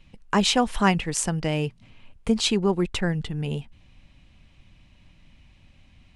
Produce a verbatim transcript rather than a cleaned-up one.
I shall find her some day. Then she will return to me.